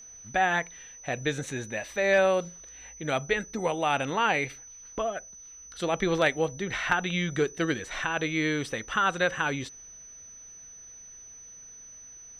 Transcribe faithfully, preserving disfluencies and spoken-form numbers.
back, had businesses that failed. You know, I've been through a lot in life, but so a lot of people's like, well, dude, how do you get through this? How do you stay positive? How you